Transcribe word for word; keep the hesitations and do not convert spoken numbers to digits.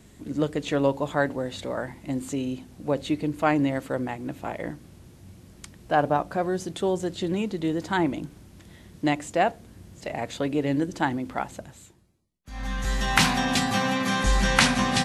Look at your local hardware store and see what you can find there for a magnifier. That about covers the tools that you need to do the timing. Next step is to actually get into the timing process.